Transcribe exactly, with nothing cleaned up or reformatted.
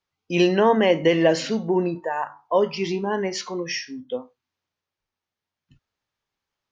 Il nome della subunità oggi rimane sconosciuto.